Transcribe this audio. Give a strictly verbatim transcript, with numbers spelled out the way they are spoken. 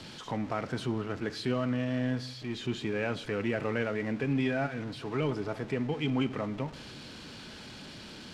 comparte sus reflexiones y sus ideas, teoría rolera bien entendida, en su blog desde hace tiempo y muy pronto